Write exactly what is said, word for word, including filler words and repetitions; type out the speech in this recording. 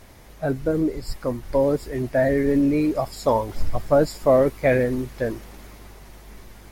The album is composed entirely of songs, a first for Carrington.